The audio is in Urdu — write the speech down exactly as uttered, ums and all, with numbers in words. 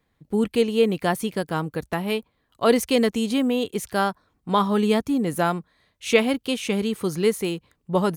پور کے لیے نکاسی کا کام کرتا ہے اور اس کے نتیجے میں اس کا ماحولیاتی نظام شہر کے شہری فضلے سے بہت